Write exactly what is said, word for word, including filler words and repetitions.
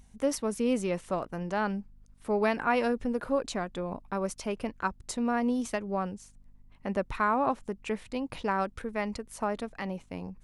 This was easier thought than done, for when I opened the courtyard door, I was taken up to my knees at once, and the power of the drifting cloud prevented sight of anything.